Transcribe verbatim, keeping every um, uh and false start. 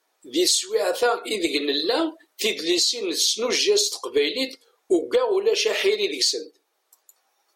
Di teswiɛt-a ideg nella, tidlisin n tesnujya s teqbaylit ugaɣ ulac aḥiri deg-sent.